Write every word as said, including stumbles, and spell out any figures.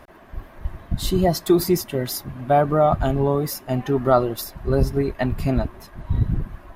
She has two sisters, Barbara and Lois, and two brothers, Leslie and Kenneth.